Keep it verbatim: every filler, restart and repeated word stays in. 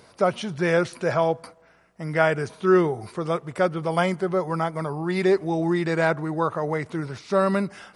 such as this to help and guide us through. For the, because of the length of it, we're not going to read it. We'll read it as we work our way through the sermon.